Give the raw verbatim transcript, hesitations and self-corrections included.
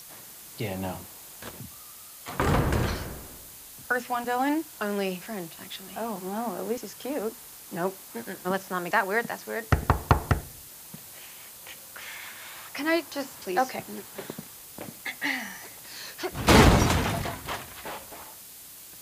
Yeah, no. Earth One Dylan? Only friend, actually. Oh, well, at least he's cute. Nope. Mm-mm. Well, let's not make that weird. That's weird. Can I just, please? Okay.